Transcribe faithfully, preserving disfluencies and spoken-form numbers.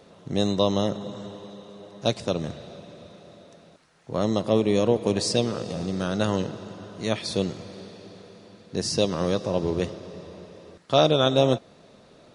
من ظمأ أكثر منه. وأما قوله يروق للسمع يعني معناه يحسن للسمع ويطرب به. قال العلامة